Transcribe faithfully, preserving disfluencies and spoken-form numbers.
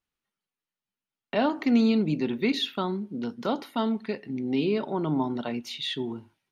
Elkenien wie der wis fan dat dat famke nea oan 'e man reitsje soe.